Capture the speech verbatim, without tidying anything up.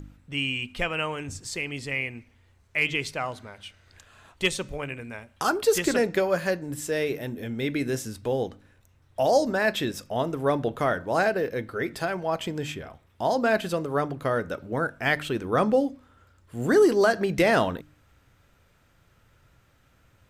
the Kevin Owens, Sami Zayn, A J Styles match. Disappointed in that. I'm just Dis- going to go ahead and say, and, and maybe this is bold, all matches on the Rumble card, while I had a, a great time watching the show, all matches on the Rumble card that weren't actually the Rumble really let me down.